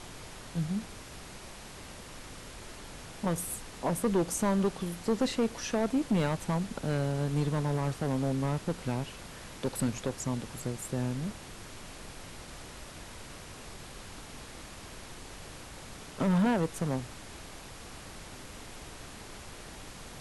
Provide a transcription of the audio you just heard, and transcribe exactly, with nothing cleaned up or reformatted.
Hı hı. As aslında doksan dokuzda da şey kuşağı değil mi ya tam e, Nirvanalar falan onlar popüler. doksan üç doksan dokuz arası yani. Aha evet tamam.